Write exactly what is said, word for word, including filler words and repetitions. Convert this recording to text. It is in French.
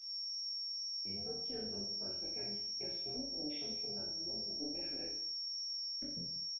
Il n'obtient donc pas sa qualification pour les championnats du monde de Berlin.